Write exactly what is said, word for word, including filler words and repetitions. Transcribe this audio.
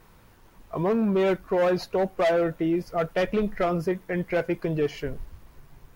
Among Mayor Troy's top priorities are tackling transit and traffic congestion.